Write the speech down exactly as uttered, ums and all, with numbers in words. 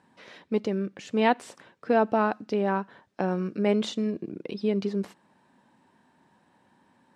mit dem Schmerzkörper der ähm, Menschen hier in diesem